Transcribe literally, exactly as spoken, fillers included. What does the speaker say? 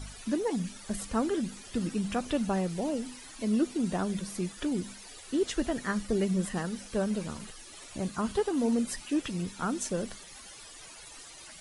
The men, astounded to be interrupted by a boy, and looking down to see two, each with an apple in his hands, turned around, and after a moment's scrutiny answered,